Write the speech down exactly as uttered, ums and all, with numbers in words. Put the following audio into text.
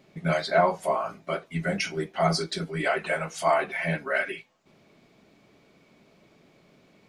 recognized Alphon, but eventually positively identified Hanratty.